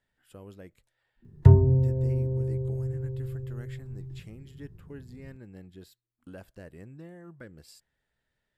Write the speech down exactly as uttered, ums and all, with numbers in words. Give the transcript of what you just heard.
So I was like, did they were they going in a different direction? They changed it towards the end and then just left that in there by mistake.